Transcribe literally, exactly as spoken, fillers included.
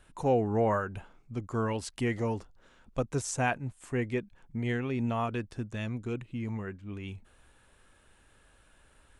Cole roared. The girls giggled, but the satin frigate merely nodded to them good-humoredly.